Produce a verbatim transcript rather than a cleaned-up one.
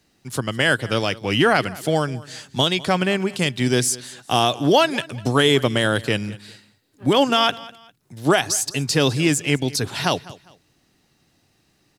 from America. They're like, well, you're having foreign money coming in. We can't do this. Uh, one brave American will not rest until he is able to help